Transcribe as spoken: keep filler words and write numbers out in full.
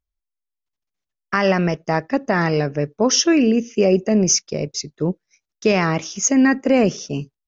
Αλλά μετά κατάλαβε πόσο ηλίθια ήταν η σκέψη του και άρχισε να τρέχει.